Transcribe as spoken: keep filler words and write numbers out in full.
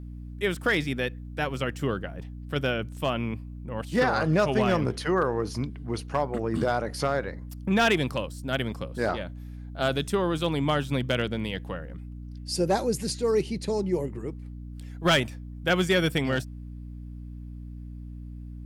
it was crazy that that was our tour guide for the fun North Shore. Yeah, nothing Hawaiian. On the tour was was probably that exciting. Not even close. Not even close. Yeah. yeah. Uh, the tour was only marginally better than the aquarium. So that was the story he told your group. Right. That was the other thing where